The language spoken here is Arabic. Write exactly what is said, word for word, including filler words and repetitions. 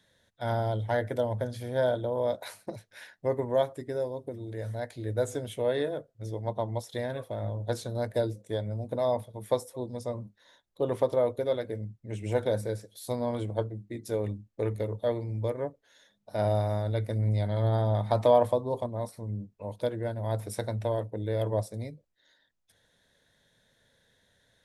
آه الحاجة كده ما كانش فيها اللي هو باكل براحتي كده، وباكل يعني أكل دسم شوية بالنسبة لمطعم مصري يعني، فما بحسش إن أنا أكلت يعني. ممكن أه في فاست فود مثلا كل فترة أو كده، لكن مش بشكل أساسي، خصوصا إن أنا مش بحب البيتزا والبرجر أوي من بره. آه لكن يعني أنا حتى بعرف أطبخ. أنا أصلا مغترب يعني، وقاعد في سكن تبع الكلية أربع سنين.